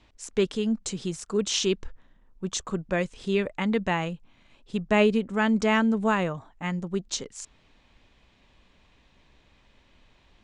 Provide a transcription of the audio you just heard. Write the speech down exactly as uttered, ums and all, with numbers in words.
Speaking to his good ship, which could both hear and obey, he bade it run down the whale and the witches.